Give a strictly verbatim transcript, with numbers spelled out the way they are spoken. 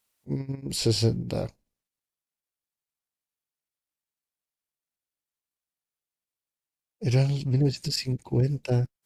Mm, sesenta. Era en mil novecientos cincuenta.